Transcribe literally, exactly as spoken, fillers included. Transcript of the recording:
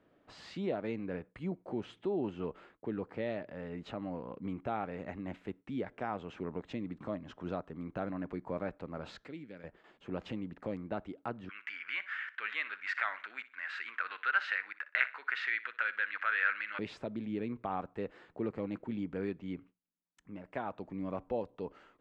sia rendere più costoso quello che è eh, diciamo mintare N F T a caso sulla blockchain di Bitcoin. Scusate, mintare non è poi corretto, andare a scrivere sulla chain di Bitcoin dati aggiuntivi, togliendo il discount witness introdotto da Segwit. Ecco che si potrebbe, a mio parere, almeno ristabilire in parte quello che è un equilibrio di mercato, quindi un rapporto